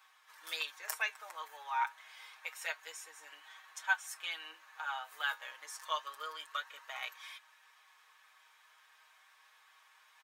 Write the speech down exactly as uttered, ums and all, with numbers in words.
made just like the logo lot, except this is in Tuscan uh, leather. It's called the Lily Bucket bag.